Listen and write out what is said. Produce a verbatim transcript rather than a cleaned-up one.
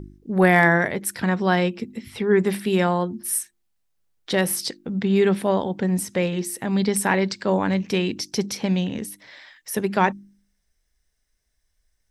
where it's kind of like through the fields, just beautiful open space. And we decided to go on a date to Timmy's. So we got